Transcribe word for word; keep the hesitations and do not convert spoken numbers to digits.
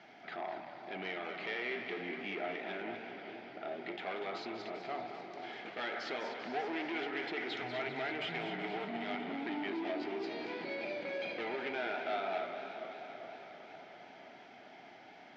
com. M A R K W E I N, guitar lessons dot com. All right, so what we're going to do is we're going to take this harmonic minor scale we've been working on for previous lessons, and we're going to uh,